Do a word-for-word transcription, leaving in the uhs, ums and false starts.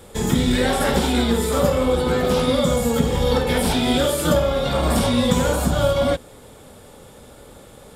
Se essa aqui eu sou, porque assim eu sou, assim eu sou.